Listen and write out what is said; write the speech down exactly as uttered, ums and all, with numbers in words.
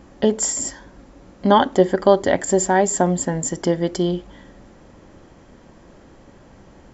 It's not difficult to exercise some sensitivity